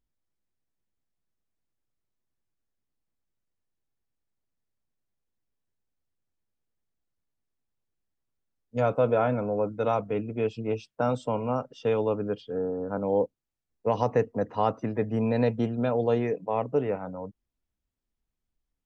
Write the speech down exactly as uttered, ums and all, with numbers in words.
Ya tabii aynen olabilir abi. Belli bir yaşı geçtikten sonra şey olabilir. E, hani o rahat etme, tatilde dinlenebilme olayı vardır ya hani o.